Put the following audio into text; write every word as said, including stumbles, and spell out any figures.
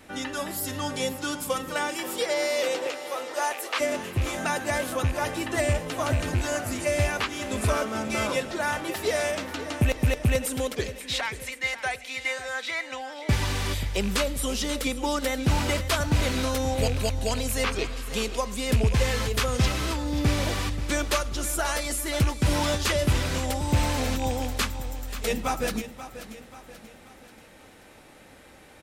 Dis donc si nous gain doute faut clarifier. Faut pratiquer, qui bagage faut quitter. Faut nous grandir et après nous faut gagner le planifier. Plein de monter, chaque petit détail qui dérange nous. Et m'vient songer qui bonne nous dépend de nous. Qu'on est épais, gain trop vieux modèle devant nous. Peu importe je sais, c'est le courage de nous. Et n'pas perdre.